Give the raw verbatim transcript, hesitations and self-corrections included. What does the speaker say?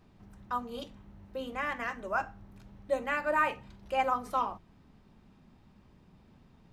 เอางี้ปีหน้านะหรือว่าเดือนหน้าก็ได้แกลองสอบ